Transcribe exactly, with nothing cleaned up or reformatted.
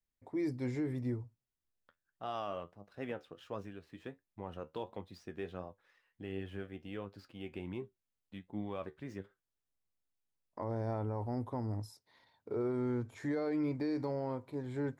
Quiz de jeux vidéo. Ah, t'as très bien cho- choisi le sujet. Moi, j'adore, comme tu sais déjà, les jeux vidéo, tout ce qui est gaming. Du coup, avec plaisir. Ouais, alors on commence. Euh, tu as une idée dans quel jeu